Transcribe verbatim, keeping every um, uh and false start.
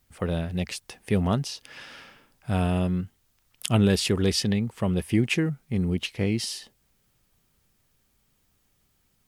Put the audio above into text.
for the next few months. Um, unless you're listening from the future, in which case